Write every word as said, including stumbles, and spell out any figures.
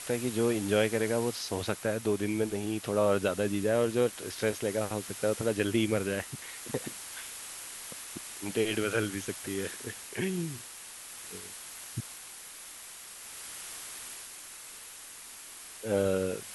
लगता है कि जो इंजॉय करेगा वो हो सकता है दो दिन में नहीं थोड़ा और ज़्यादा जी जाए, और जो स्ट्रेस लेगा हो सकता है थोड़ा जल्दी ही मर जाए। डेट बदल भी सकती है। अ,